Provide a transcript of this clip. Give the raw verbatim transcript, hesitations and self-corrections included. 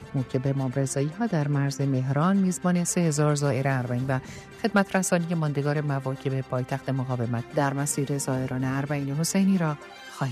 موکب مامرضایی‌ها در مرز مهران میزبان سه هزار زائر اربعین و خدمت رسانی ماندگار مواکب پایتخت مقاومت در مسیر زائران اربعین حسینی را